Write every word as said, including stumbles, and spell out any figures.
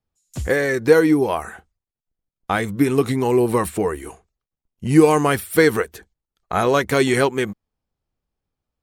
Hey, there you are. I've been looking all over for you. You are my favorite. I like how you help me